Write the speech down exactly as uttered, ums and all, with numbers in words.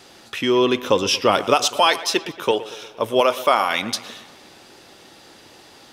purely cause of strike. But that's quite typical of what I find